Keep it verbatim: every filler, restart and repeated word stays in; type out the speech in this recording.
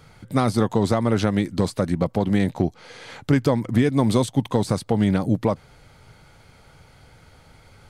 pätnásť rokov za mrežami dostať iba podmienku. Pritom v jednom zo skutkov sa spomína úplat